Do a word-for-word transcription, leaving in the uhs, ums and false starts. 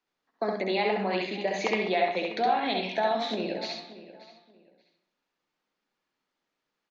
contenía las modificaciones ya efectuadas en Estados Unidos.